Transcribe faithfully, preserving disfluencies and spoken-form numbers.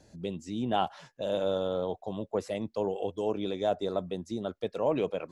benzina eh, o comunque sento odori legati alla benzina, al petrolio, per